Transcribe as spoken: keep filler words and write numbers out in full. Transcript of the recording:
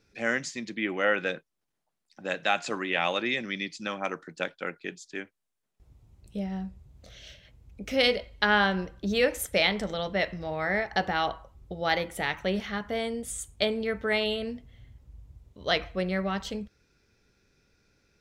parents need to be aware that that that's a reality, and we need to know how to protect our kids too. Yeah. Could um, you expand a little bit more about what exactly happens in your brain, like when you're watching?